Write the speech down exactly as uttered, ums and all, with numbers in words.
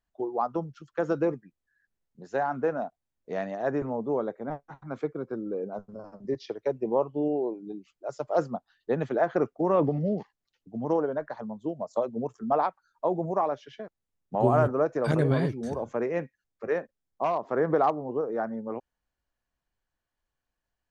وعندهم تشوف كذا ديربي مش زي عندنا يعني. ادي الموضوع. لكن احنا فكره انديه الشركات دي برضو للاسف ازمه، لان في الاخر الكوره جمهور، الجمهور هو اللي بينجح المنظومه، سواء جمهور في الملعب او جمهور على الشاشات. ما هو انا دلوقتي لو فريق مالوش جمهور او فريقين فريقين اه فريقين بيلعبوا يعني